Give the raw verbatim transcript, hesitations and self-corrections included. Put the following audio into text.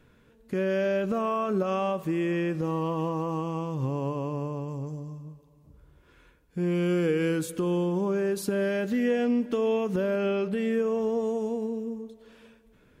que da la vida. Estoy sediento del Dios